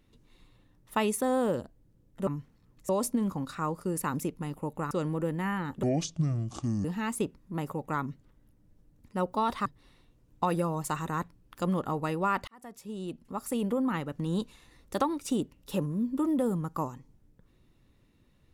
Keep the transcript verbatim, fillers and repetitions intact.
ไฟเซอร์โดสหนึ่งของเขาคือสามสิบไมโครกรัมส่วนโมเดอร์นาโดสหนึ่งคือห้าสิบไมโครกรัมแล้วก็ทางอย.สหรัฐกำหนดเอาไว้ว่าถ้าจะฉีดวัคซีนรุ่นใหม่แบบนี้จะต้องฉีดเข็มรุ่นเดิมมาก่อน